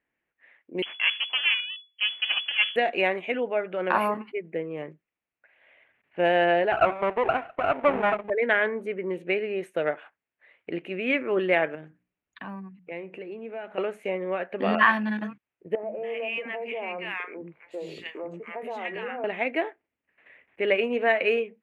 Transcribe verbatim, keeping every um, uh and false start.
م لأ، يعني حلو برضه أنا باحبه آه. جدًا يعني. فلأ هُم دول أك أفضل إمم. مفضلين عندي بالنسبة لي الصراحة، الكبير واللعبة. آه. يعني تلاقيني بقى خلاص يعني وقت بقى لأ أنا زهقانة في حاجة عم مش ما فيش حاجة أعملها ولا حاجة، تلاقيني بقى إيه